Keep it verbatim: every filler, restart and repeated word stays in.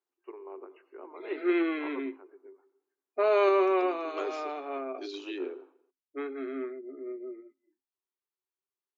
durumlardan çıkıyor ama neyse. Hmm. Anladım sen dediğimi. Aa. Üzücü ya.